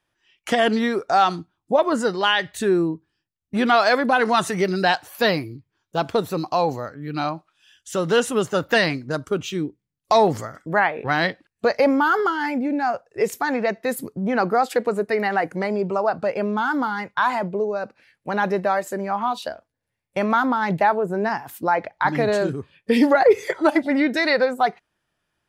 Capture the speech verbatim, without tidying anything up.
Can you, um, what was it like to, you know, everybody wants to get in that thing that puts them over, you know? So this was the thing that puts you over. Right. Right? But in my mind, you know, it's funny that this, you know, Girls Trip was the thing that like made me blow up. But in my mind, I had blew up when I did the Arsenio Hall show. In my mind, that was enough. Like I could have, right? Like when you did it, it was like,